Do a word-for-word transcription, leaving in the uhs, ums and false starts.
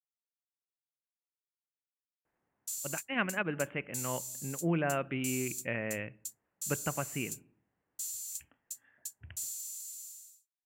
وضحناها من قبل بس هيك انه نقولها ب بالتفاصيل.